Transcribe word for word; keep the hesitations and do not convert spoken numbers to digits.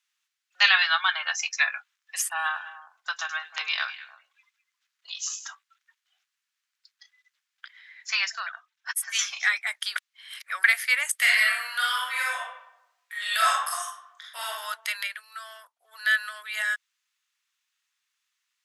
De la misma manera, sí, claro. Está totalmente viable. Listo. ¿Sigues tú, no? Sí, aquí. ¿Prefieres tener un novio loco o tener uno, una novia